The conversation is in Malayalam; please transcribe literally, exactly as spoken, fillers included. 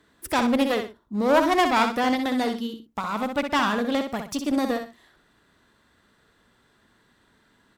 കമ്പനികൾ മോഹന വാഗ്ദാനങ്ങൾ നൽകി പാവപ്പെട്ട ആളുകളെ പറ്റിക്കുന്നത്